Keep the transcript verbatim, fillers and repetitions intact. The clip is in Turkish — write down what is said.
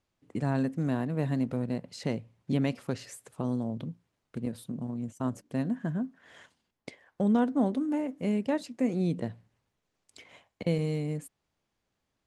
ilerledim yani ve hani böyle şey yemek faşisti falan oldum. Biliyorsun o insan tiplerini. Hı hı. Onlardan oldum ve e, gerçekten iyiydi. E,